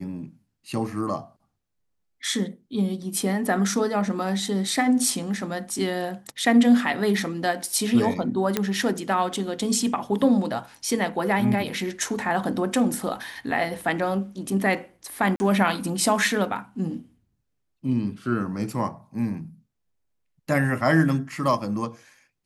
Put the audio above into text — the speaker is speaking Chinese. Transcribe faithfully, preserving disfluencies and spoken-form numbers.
经消失了。是，以以前咱们说叫什么是山情什么呃山珍海味什么的，其实有很对，多就是涉及到这个珍稀保护动物的。现在国家应该也嗯。是出台了很多政策来，反正已经在饭桌上已经消失了吧？嗯。嗯，是没错儿嗯，但是还是能吃到很多